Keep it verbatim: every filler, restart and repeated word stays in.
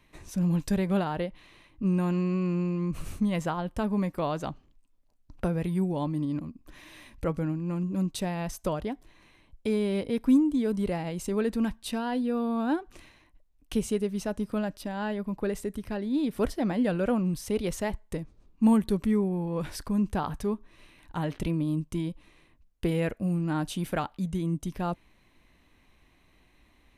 sono molto regolare, non mi esalta come cosa. Poi per gli uomini non, proprio non, non, non c'è storia. E, e quindi io direi, se volete un acciaio, eh, che siete fissati con l'acciaio, con quell'estetica lì, forse è meglio allora un serie sette, molto più scontato, altrimenti per una cifra identica